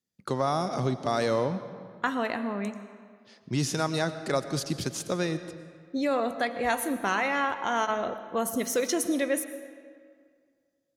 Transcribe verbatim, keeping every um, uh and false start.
Ková, ahoj Pájo. Ahoj, ahoj. Můžeš si nám nějak v krátkosti představit? Jo, tak já jsem Pája a vlastně v současné době